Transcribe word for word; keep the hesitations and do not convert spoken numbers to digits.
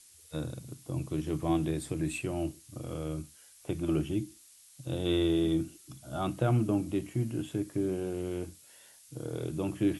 Euh, donc, je vends des solutions euh, technologiques. Et en termes donc d'études, c'est que euh, donc j'ai